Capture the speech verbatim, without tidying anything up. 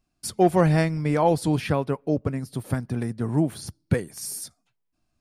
Overhang may also shelter openings to ventilate the roof space.